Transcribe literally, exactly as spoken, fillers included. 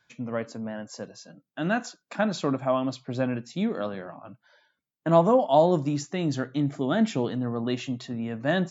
of the Rights of Man and Citizen. And that's kind of sort of how I almost presented it to you earlier on. And although all of these things are influential in their relation to the events